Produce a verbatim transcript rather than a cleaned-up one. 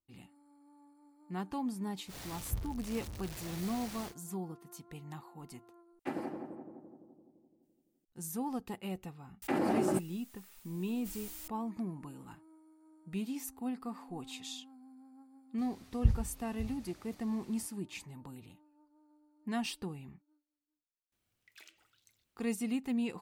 На том, значит, пласту, где Поддернова золото теперь находит. Золота этого, хризелитов, меди полно было. Бери сколько хочешь. Ну, только старые люди к этому не свычны были. На что им? Хризелитами